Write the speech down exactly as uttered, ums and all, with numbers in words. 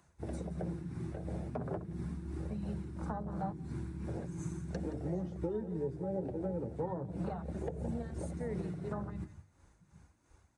the time enough. It's more sturdy. It's not, it's not going to fall. Yeah, it's not sturdy. You don't